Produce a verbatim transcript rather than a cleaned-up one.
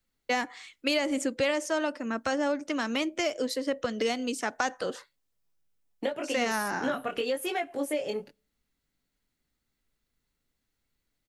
Ya, mira, si supieras todo lo que me ha pasado últimamente, usted se pondría en mis zapatos. No, O porque yo, s- no, sea, porque yo sí me puse en